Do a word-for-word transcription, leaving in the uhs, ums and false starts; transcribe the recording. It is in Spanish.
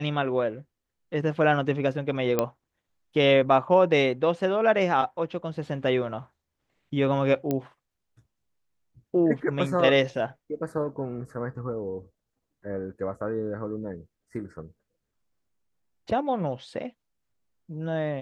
Animal Well. Esta fue la notificación que me llegó. Que bajó de doce dólares a ocho con sesenta y uno. Y yo como que, uff, ¿Qué, uff, qué me pasó, interesa. qué pasó con se llama este juego? El que va a salir de Hollow Knight, Silson. Chamo, no sé. No,